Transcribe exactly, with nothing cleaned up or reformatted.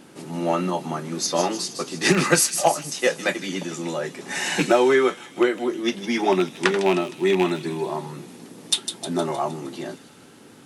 one of my new songs, but he didn't respond yet. Maybe he doesn't like it. No, we were, we we we want to we want to we want to do um another album again.